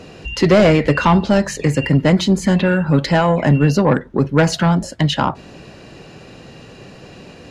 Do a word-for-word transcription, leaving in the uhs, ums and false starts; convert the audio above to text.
Today, the complex is a convention center, hotel, and resort with restaurants and shops.